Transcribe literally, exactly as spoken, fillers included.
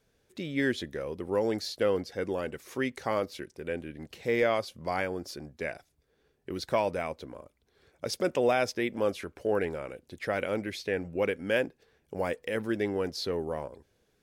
Fifty years ago, the Rolling Stones headlined a free concert that ended in chaos, violence, and death. It was called Altamont. I spent the last eight months reporting on it to try to understand what it meant and why everything went so wrong.